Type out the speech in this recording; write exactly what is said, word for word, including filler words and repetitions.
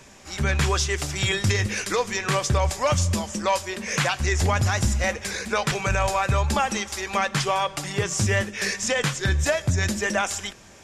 Even though she feel dead, loving rough stuff, rough stuff, loving. That is what I said. No woman, I want no man if him a job be said. Said, said, said, said, said, I sleep.